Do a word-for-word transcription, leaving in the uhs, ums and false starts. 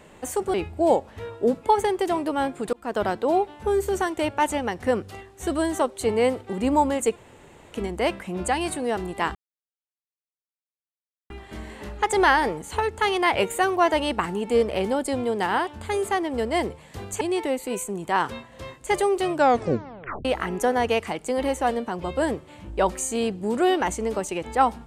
수분 있고 오 퍼센트 정도만 부족하더라도 혼수 상태에 빠질 만큼 수분 섭취는 우리 몸을 지키는데 굉장히 중요합니다. 하지만 설탕이나 액상과당이 많이 든 에너지 음료나 탄산음료는 체인이 될 수 있습니다. 체중 증가와 안전하게 갈증을 해소하는 방법은 역시 물을 마시는 것이겠죠.